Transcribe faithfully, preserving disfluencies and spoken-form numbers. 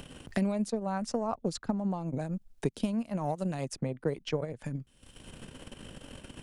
And when Sir Launcelot was come among them, the king and all the knights made great joy of him.